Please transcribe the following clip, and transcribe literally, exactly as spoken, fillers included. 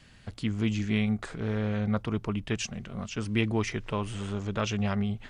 taki wydźwięk natury politycznej, to znaczy zbiegło się to z wydarzeniami